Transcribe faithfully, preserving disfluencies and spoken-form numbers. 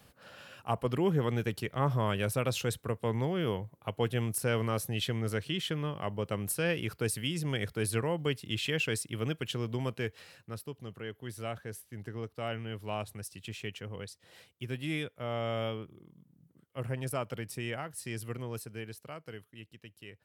А по-друге, вони такі, ага, я зараз щось пропоную, а потім це в нас нічим не захищено, або там це, і хтось візьме, і хтось зробить, і ще щось. І вони почали думати наступно про якийсь захист інтелектуальної власності чи ще чогось. І тоді е- організатори цієї акції звернулися до ілюстраторів, які такі,